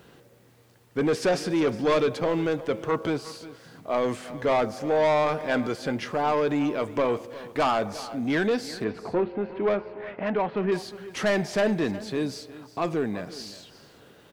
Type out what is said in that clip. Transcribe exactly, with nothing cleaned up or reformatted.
The necessity of blood atonement, the purpose of God's law, and the centrality of both God's nearness, his closeness to us, and also his transcendence, his otherness.